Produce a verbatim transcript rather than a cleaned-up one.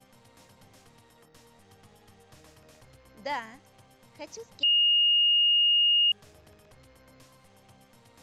Да, хочу с кем.